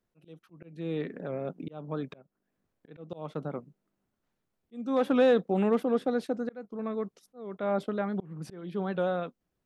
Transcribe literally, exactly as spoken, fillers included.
Left ফুটের যে আহ, ইয়া ভলিটা, এটাও তো অসাধারণ। কিন্তু আসলে পনেরো ষোলো সালের সাথে যেটা তুলনা করতেছে ওটা আসলে আমি বলবো যে ওই সময়টা